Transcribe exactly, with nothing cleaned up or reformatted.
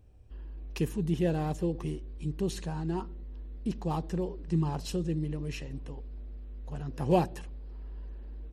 che fu dichiarato qui in Toscana il quattro di marzo del millenovecentoquarantaquattro.